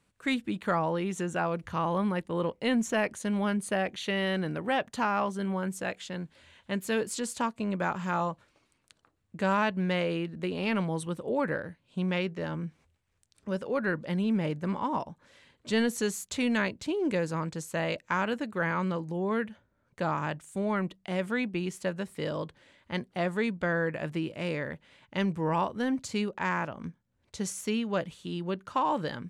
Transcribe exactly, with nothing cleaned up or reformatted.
creepy crawlies, as I would call them, like the little insects in one section and the reptiles in one section. And so it's just talking about how God made the animals with order. He made them with order, and he made them all. Genesis two nineteen goes on to say, out of the ground the Lord God formed every beast of the field and every bird of the air and brought them to Adam to see what he would call them.